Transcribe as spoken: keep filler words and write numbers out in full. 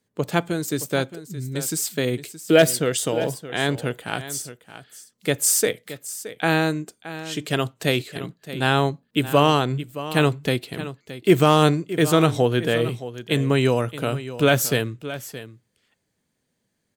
What happens is what that happens is Missus That Fig, Missus bless Fig, her soul, bless her and, soul her cats, and her cats, gets sick, gets sick and, and she cannot take she him. Cannot take now, him. Ivan, now, Ivan cannot take him. Cannot take Ivan, Ivan is on a holiday, on a holiday in, Mallorca. in Mallorca. Bless him. Bless him.